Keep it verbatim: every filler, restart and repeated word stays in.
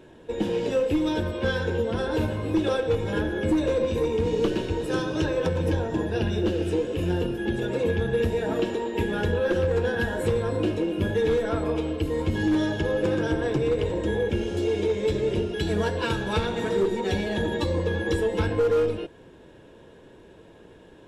อยู่ที่วัดนางหัวพี่น้อยเป็นหาเธอดีสาวให้เราเจ้าของได้เลยสุดท้ายจะมีคนเดียวที่มาเมื่อเราหน้าเสียงคนเดียวมาคนไหนไอ้วัดอ่างว้างนี่มันอยู่ที่ไหนสุพรรณบุรี